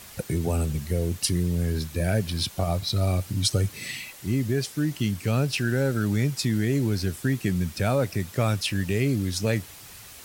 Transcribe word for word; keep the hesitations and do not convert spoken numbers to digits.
that we wanted to go to, and his dad just pops off. He's like, hey, best freaking concert I ever went to, eh, was a freaking Metallica concert, eh? It was like